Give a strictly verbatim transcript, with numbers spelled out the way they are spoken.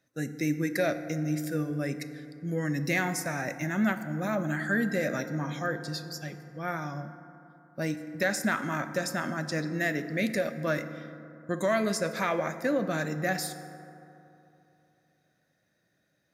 like they wake up and they feel like more on the downside. And I'm not gonna lie, when I heard that, like my heart just was like, wow, like that's not my that's not my genetic makeup. But regardless of how I feel about it, that's